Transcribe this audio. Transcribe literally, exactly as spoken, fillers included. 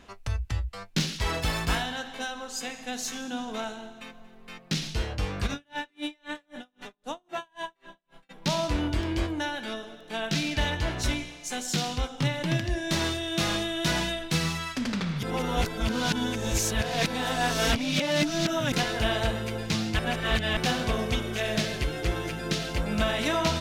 あなたもせかすのはグラビアの言葉、女の旅立ち誘ってる。弱くなさが見えるのやらあなたも見てる。迷